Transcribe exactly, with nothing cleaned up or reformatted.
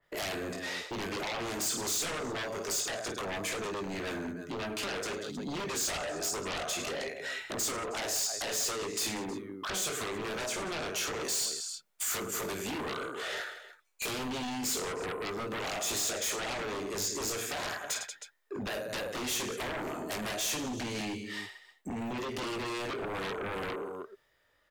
And, you know, the audience was so in love with the spectacle, I'm sure they didn't even, you know, care. It's like, you decide, is Liberace gay? And so I, I say to Christopher, you know, that's really not a choice for, for the viewer. Amy's or, or, or Liberace's sexuality is, is a fact that, that they should own, and that shouldn't be mitigated or, or